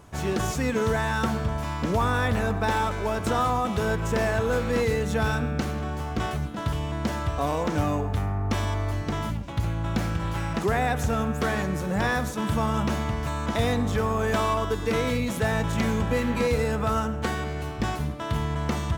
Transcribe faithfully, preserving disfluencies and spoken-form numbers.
Just sit around, whine about what's on the television. Oh no. Grab some friends and have some fun. Enjoy all the days that you've been given.